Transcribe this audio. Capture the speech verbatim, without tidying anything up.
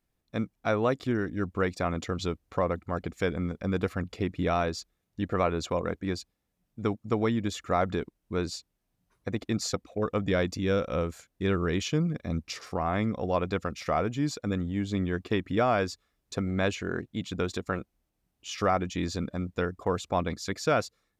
And I like your your breakdown in terms of product market fit and the, and the different K P Is you provided as well, right? Because the the way you described it was, I think, in support of the idea of iteration and trying a lot of different strategies and then using your K P Is to measure each of those different strategies and, and their corresponding success.